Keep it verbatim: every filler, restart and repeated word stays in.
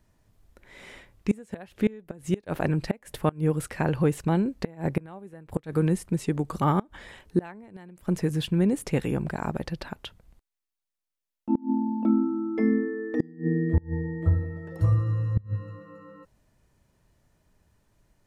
Dieses Hörspiel basiert auf einem Text von Joris Karl Huysmans, der genau wie sein Protagonist Monsieur Bougrain lange in einem französischen Ministerium gearbeitet hat.